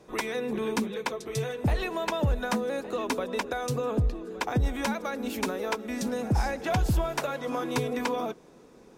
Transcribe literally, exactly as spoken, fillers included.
Early mama when I wake up, I dey thank God. And if you have an issue, now your business. I just want all the money in the world.